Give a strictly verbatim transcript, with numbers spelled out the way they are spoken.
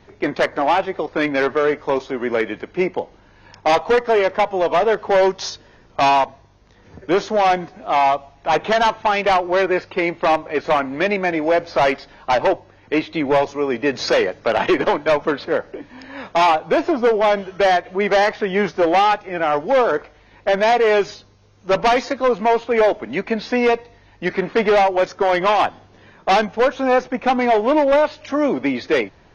and technological thing that are very closely related to people. Uh, quickly, a couple of other quotes. Uh, this one, uh, I cannot find out where this came from. It's on many, many websites. I hope H G Wells really did say it, but I don't know for sure. Uh, this is the one that we've actually used a lot in our work, and that is the bicycle is mostly open. You can see it. You can figure out what's going on. Unfortunately, that's becoming a little less true these days.